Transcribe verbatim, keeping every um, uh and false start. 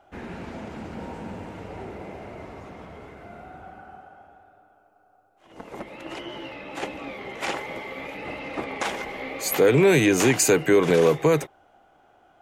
Стальной язык саперной лопаты